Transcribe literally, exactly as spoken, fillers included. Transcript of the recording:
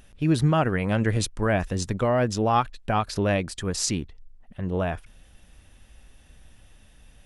He was muttering under his breath as the guards locked Doc's legs to a seat and left.